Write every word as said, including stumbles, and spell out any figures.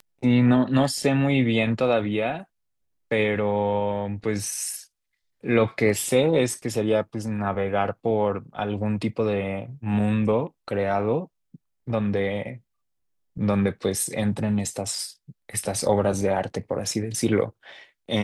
Y no, no sé muy bien todavía, pero pues lo que sé es que sería pues navegar por algún tipo de mundo creado donde, donde pues entren estas, estas obras de arte, por así decirlo.